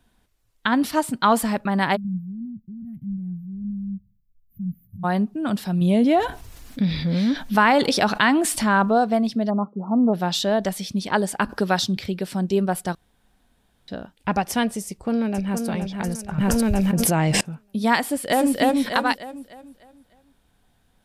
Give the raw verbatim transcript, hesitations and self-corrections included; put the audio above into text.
Anfassen außerhalb meiner eigenen Wohnung oder in der Wohnung von Freunden und Familie. Mhm. Weil ich auch Angst habe, wenn ich mir dann noch die Hände wasche, dass ich nicht alles abgewaschen kriege von dem, was da. Aber zwanzig Sekunden und dann Sekunden, hast du eigentlich alles ab. Und dann hast du Seife. Ja, es ist irgend, irgend, aber irgend, irgend,